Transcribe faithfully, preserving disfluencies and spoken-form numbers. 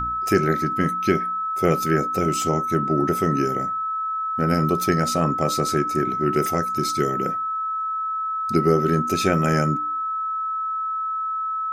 tillräckligt mycket för att veta hur saker borde fungera, men ändå tvingas anpassa sig till hur det faktiskt gör det. Du behöver inte känna igen